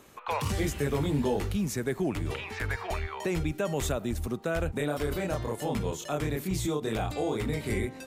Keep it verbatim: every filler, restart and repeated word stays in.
Este domingo quince de julio, quince de julio, te invitamos a disfrutar de la verbena Profondos a beneficio de la O N G